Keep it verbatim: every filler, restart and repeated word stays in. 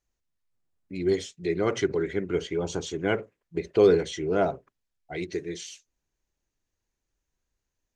y ves de noche, por ejemplo, si vas a cenar, ves toda la ciudad. Ahí tenés